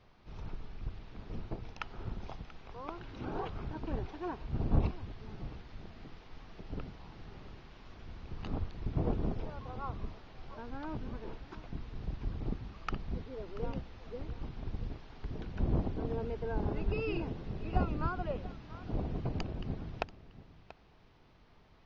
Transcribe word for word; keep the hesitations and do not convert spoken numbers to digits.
Ricky, mira a mi madre.